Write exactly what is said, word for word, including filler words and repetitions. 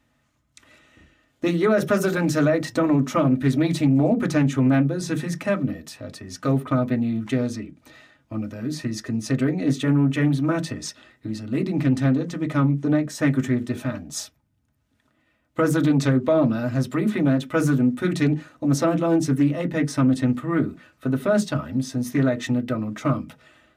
The U S President-elect Donald Trump is meeting more potential members of his cabinet at his golf club in New Jersey. One of those he's considering is General James Mattis, who's a leading contender to become the next Secretary of Defense. President Obama has briefly met President Putin on the sidelines of the APEC summit in Peru for the first time since the election of Donald Trump.